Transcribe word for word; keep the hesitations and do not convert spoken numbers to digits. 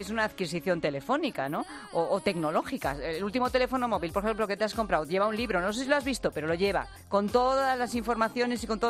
es una adquisición telefónica, ¿no? O, o tecnológica. El último teléfono móvil, por ejemplo, que te has comprado, lleva un libro, no sé si lo has visto, pero lo lleva, con todas las informaciones y con todo